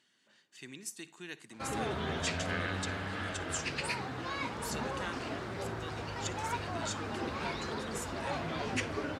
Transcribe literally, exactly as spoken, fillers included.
Feminist ve queer akademisyenlerin açıkçalarına cevap vermeye çalışıyoruz. Bu sırada kendi aramızda da ücret üzerine değişmek gibi bir